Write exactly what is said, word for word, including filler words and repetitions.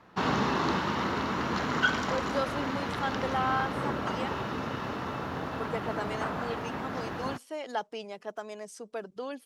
Pues yo soy muy fan de la sandía, porque acá también es muy rica, muy dulce. La piña acá también es súper dulce.